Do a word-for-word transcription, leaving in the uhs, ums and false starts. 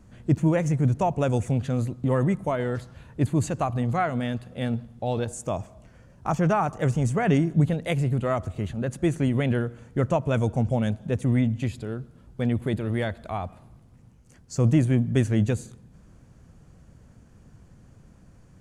It will execute the top-level functions your requires. It will set up the environment and all that stuff. After that, everything is ready. We can execute our application. That's basically render your top-level component that you registered when you create a React app. So this will basically just